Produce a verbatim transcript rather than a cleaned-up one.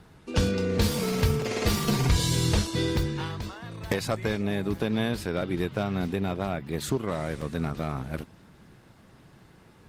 Esaten dutenez, edabidetan dena da gezurra edo dena da er